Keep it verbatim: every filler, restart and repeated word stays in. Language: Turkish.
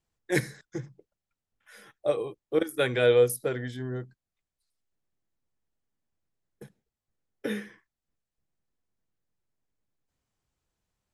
O o yüzden galiba süper gücüm yok.